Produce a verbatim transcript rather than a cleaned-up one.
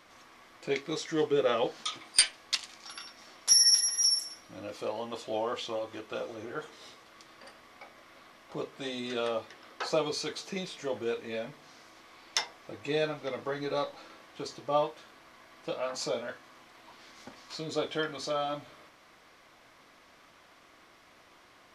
Take this drill bit out, and it fell on the floor, so I'll get that later. Put the uh, seven sixteenths drill bit in. Again, I'm going to bring it up just about to on center. As soon as I turn this on,